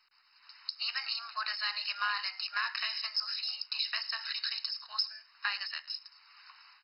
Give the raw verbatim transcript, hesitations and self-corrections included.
Neben ihm wurde seine Gemahlin, die Markgräfin Sophie, die Schwester Friedrich des Großen, beigesetzt.